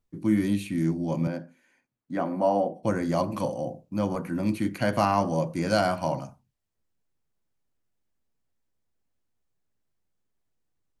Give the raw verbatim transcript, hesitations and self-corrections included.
不允许我们养猫或者养狗，那我只能去开发我别的爱好了。